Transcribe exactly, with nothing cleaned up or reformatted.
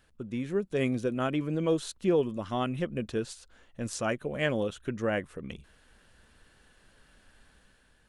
But these were things that not even the most skilled of the Han hypnotists and psychoanalysts could drag from me.